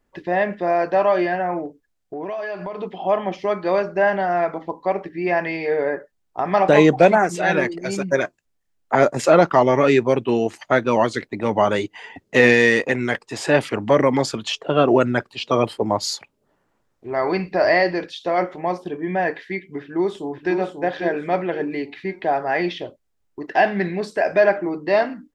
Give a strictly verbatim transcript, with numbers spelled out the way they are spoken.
فاهم؟ فده رأيي انا و... ورأيك برضو في حوار مشروع الجواز ده، انا بفكرت فيه يعني، آه، عمال افكر طيب فيه انا شمال اسالك ويمين. اسالك اسالك على رايي برضو في حاجه، وعايزك تجاوب عليا. إيه، انك تسافر بره مصر تشتغل، وانك تشتغل في مصر؟ لو انت قادر تشتغل في مصر بما يكفيك بفلوس، وتقدر تدخل المبلغ اللي يكفيك كمعيشة وتأمن مستقبلك لقدام،